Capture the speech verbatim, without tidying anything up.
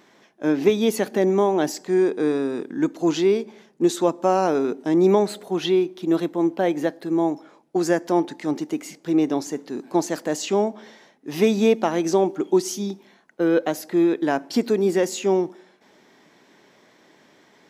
Euh, veiller certainement à ce que euh, le projet ne soit pas euh, un immense projet qui ne réponde pas exactement aux attentes qui ont été exprimées dans cette concertation. Veiller, par exemple, aussi euh, à ce que la piétonisation